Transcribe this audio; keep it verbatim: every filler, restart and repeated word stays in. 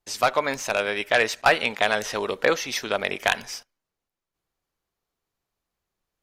Es va començar a dedicar espai en canals europeus i sud-americans.